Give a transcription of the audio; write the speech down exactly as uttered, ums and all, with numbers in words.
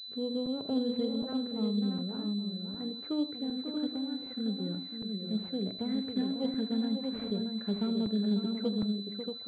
Bunu on üzerinden puanlıyorlar. Hani çoğu piyango kazanan şunu diyor. E şöyle, eğer piyango kazanan kişi kazanmadığınızı çok çok